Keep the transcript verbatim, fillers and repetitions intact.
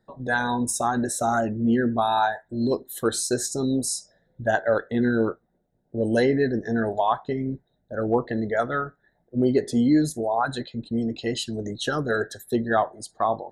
down, side to side, nearby. Look for systems that are interrelated and interlocking, that are working together. And we get to use logic and communication with each other to figure out these problems.